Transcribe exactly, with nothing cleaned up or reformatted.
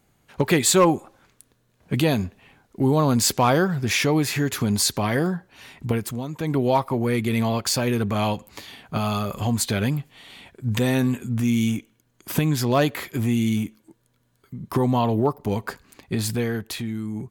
Okay, so again, we want to inspire. The show is here to inspire, but it's one thing to walk away getting all excited about uh, homesteading. Then the things like the Grow Model Workbook is there to